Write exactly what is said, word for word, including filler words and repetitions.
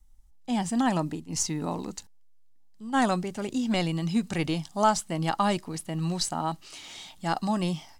Eihän se Nylon Beatin syy ollut. Nylon Beat oli ihmeellinen hybridi lasten ja aikuisten musaa, ja moni